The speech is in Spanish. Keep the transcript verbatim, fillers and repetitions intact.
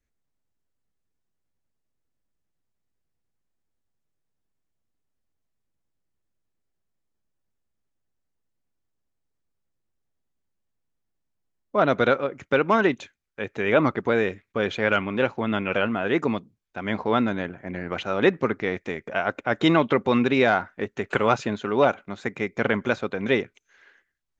Bueno, pero, pero Modric, este, digamos que puede, puede llegar al Mundial jugando en el Real Madrid, como también jugando en el, en el Valladolid, porque este, ¿a, a quién otro pondría este, Croacia en su lugar? No sé qué, qué reemplazo tendría.